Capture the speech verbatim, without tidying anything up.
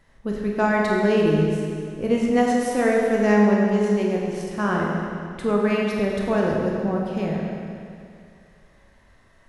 With regard to ladies, it is necessary for them when visiting at this time to arrange their toilet with more care.